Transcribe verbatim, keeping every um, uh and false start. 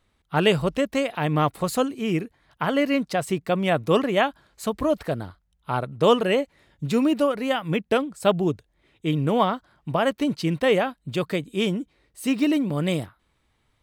ᱟᱞᱮ ᱦᱚᱛᱮᱛᱮ ᱟᱭᱢᱟ ᱯᱷᱚᱥᱚᱞ ᱤᱨ ᱟᱞᱮᱨᱮᱱ ᱪᱟᱹᱥᱤ ᱠᱟᱹᱢᱤᱭᱟᱹ ᱫᱚᱞ ᱨᱮᱭᱟᱜ ᱥᱳᱯᱨᱳᱫ ᱠᱟᱱᱟ ᱟᱨ ᱫᱚᱞ ᱨᱮ ᱡᱩᱢᱤᱫᱚᱜ ᱨᱮᱭᱟᱜ ᱢᱤᱫᱴᱟᱝ ᱥᱟᱹᱵᱩᱫᱽ ᱾ ᱤᱧ ᱱᱚᱶᱟ ᱵᱟᱨᱮᱛᱮᱧ ᱪᱤᱱᱛᱟᱹᱭᱟ ᱡᱚᱠᱷᱮᱡ ᱤᱧ ᱥᱤᱜᱤᱞᱤᱧ ᱢᱚᱱᱮᱭᱟ ᱾